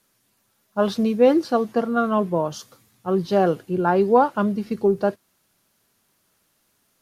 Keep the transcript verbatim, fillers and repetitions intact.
Els nivells alternen el bosc, el gel i l'aigua amb dificultat.